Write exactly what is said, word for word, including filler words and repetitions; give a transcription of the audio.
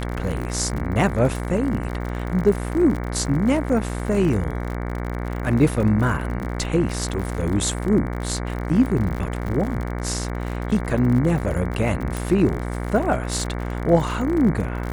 place never fade, and the fruits never fail. And if a man taste of those fruits, even but once, he can never again feel thirst or hunger.